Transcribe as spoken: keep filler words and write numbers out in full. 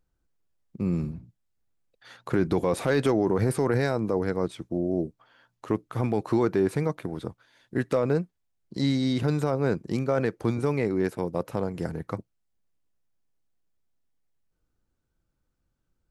음. 그래, 너가 사회적으로 해소를 해야 한다고 해가지고, 그렇게 한번 그거에 대해 생각해보자. 일단은 이 현상은 인간의 본성에 의해서 나타난 게 아닐까?